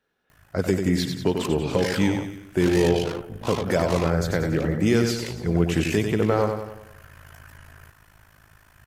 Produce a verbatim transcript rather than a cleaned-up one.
I think these books will help you. They will help galvanize kind of your ideas and what you're thinking about.